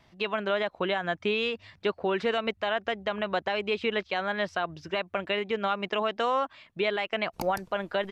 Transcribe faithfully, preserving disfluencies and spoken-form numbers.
કે પણ દરવાજા ખોલ્યા નથી। જો ખોલશે તો અમે તરત જ તમને બતાવી દઈશું, એટલે ચેનલને સબસ્ક્રાઈબ પણ કરી દેજો। નવા મિત્રો હોય તો બેલ આઇકનને ઓન પણ કરી